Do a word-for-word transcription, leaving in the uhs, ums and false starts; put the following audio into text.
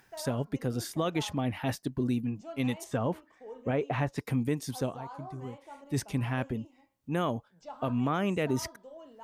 self, because a sluggish mind has to believe in, in itself, right? It has to convince itself, I can do it. This can happen. No, a mind that is